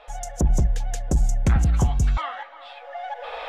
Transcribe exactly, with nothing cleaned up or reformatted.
That's called courage.